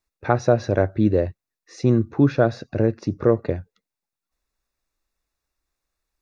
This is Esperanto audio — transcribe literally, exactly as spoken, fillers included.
Pasas rapide, sin puŝas reciproke.